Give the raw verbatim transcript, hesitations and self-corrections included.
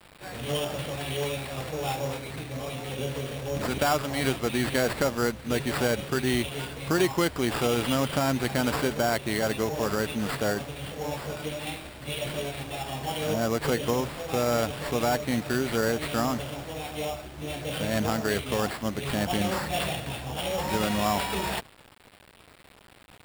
It's a thousand meters, but these guys cover it, like you said, pretty pretty quickly, so there's no time to kind of sit back. You got to go for it right from the start. Yeah, it looks like both uh, Slovakian crews are out strong. And Hungary, of course, Olympic champions, doing well.